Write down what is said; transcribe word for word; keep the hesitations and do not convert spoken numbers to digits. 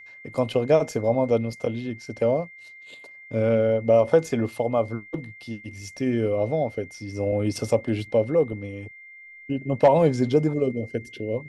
Et quand tu regardes, c'est vraiment de la nostalgie, et cetera. Euh, bah, en fait, c'est le format vlog qui existait euh, avant, en fait. Ils ont, et ça s'appelait juste pas vlog, mais nos parents, ils faisaient déjà des vlogs, en fait, tu vois.